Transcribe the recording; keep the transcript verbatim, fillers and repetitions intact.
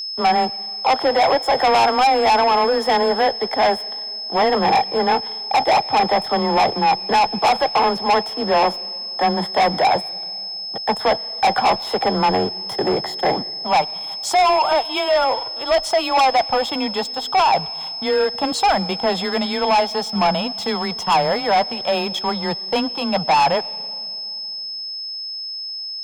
money. Okay, that looks like a lot of money. I don't want to lose any of it because, wait a minute, you know. At that point, that's when you lighten up. Now, Buffett owns more T-bills than the Fed does. That's what I call chicken money to the extreme. Right. So, uh, you know, let's say you are that person you just described. You're concerned because you're going to utilize this money to retire. You're at the age where you're thinking about it.